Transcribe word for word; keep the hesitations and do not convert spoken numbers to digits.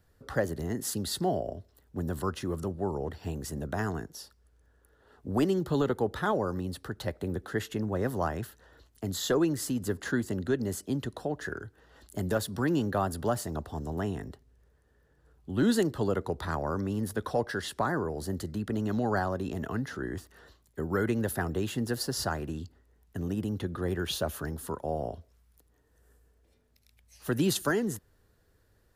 The president seems small when the virtue of the world hangs in the balance. Winning political power means protecting the Christian way of life and sowing seeds of truth and goodness into culture, and thus bringing God's blessing upon the land. Losing political power means the culture spirals into deepening immorality and untruth, eroding the foundations of society and leading to greater suffering for all. For these friends,